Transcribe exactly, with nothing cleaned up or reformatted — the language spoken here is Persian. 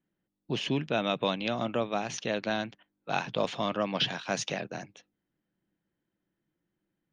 اصول و مبانی آن را وضع کردند و اهداف آن را مشخص کردند.